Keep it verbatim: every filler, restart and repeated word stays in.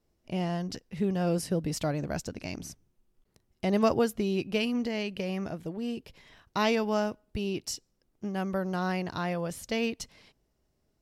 And who knows who'll be starting the rest of the games. And in what was the game day game of the week, Iowa beat number nine Iowa State.